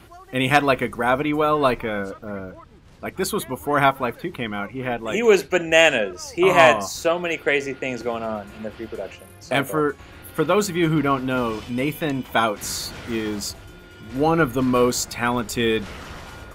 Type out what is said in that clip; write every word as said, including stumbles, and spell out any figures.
and he had like a gravity well, like a, a like this was before Half-Life two came out. He had like he was bananas. He oh. had so many crazy things going on in the pre-production. So and for for those of you who don't know, Nathan Fouts is one of the most talented